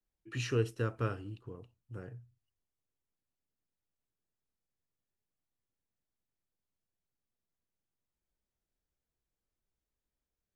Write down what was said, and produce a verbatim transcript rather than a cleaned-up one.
Puis je suis resté à Paris, quoi. Ouais.